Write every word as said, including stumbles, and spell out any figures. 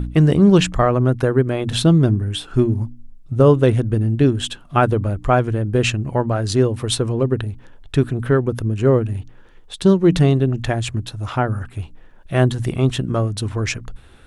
In the English Parliament there remained some members who, though they had been induced, either by private ambition or by zeal for civil liberty, to concur with the majority, still retained an attachment to the hierarchy and to the ancient modes of worship.